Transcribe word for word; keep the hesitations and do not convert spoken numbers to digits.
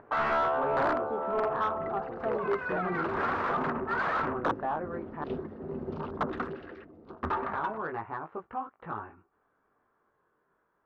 to draw out our strongest memories. Battery pack. An hour and a half of talk time.